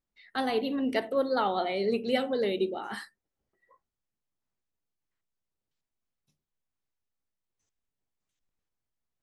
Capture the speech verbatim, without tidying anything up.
อะไรที่มันกระตุ้นเราอะไรหลีกเลี่ยงไปเลยดีกว่า